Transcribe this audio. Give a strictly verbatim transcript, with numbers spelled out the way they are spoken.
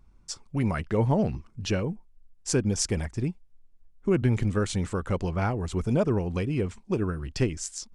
"We might go home, Joe," said Miss Schenectady, who had been conversing for a couple of hours with another old lady of literary tastes.